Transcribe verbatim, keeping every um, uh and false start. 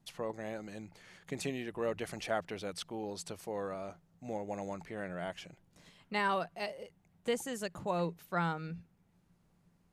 program and continue to grow different chapters at schools to for uh, more one-on-one peer interaction. Now, uh, this is a quote from